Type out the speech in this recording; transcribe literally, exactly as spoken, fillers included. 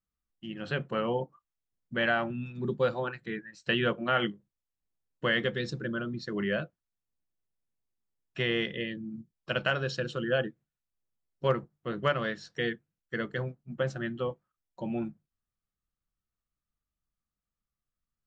y no sé, puedo ver a un grupo de jóvenes que necesita ayuda con algo. Puede que piense primero en mi seguridad que en tratar de ser solidario. Por, pues bueno, es que creo que es un, un pensamiento común.